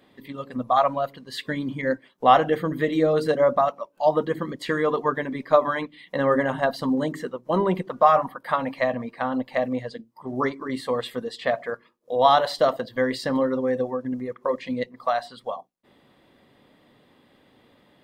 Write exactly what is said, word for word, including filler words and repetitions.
If you look in the bottom left of the screen here, a lot of different videos that are about all the different material that we're going to be covering, and then we're going to have some links at the one link at the bottom for Khan Academy. Khan Academy has a great resource for this chapter. A lot of stuff that's very similar to the way that we're going to be approaching it in class as well.